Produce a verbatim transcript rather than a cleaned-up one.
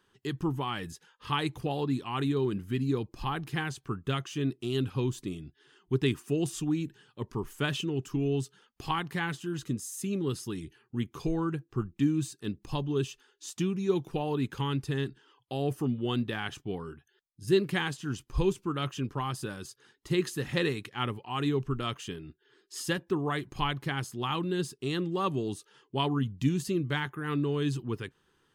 It provides high-quality audio and video podcast production and hosting. With a full suite of professional tools, podcasters can seamlessly record, produce, and publish studio-quality content all from one dashboard. Zencastr's post-production process takes the headache out of audio production. Set the right podcast loudness and levels while reducing background noise with a